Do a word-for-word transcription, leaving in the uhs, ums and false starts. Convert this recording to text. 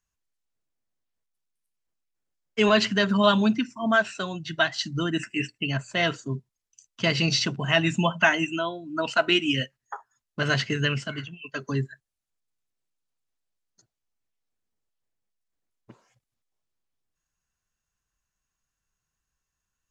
Eu acho que deve rolar muita informação de bastidores que eles têm acesso, que a gente, tipo, réis mortais não, não saberia. Mas acho que eles devem saber de muita coisa.